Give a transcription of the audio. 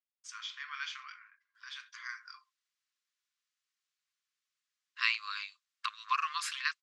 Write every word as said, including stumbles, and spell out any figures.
بس عشان هي ملهاش ملهاش اتحاد أوي. ايوه ايوه. طب وبره مصر لا؟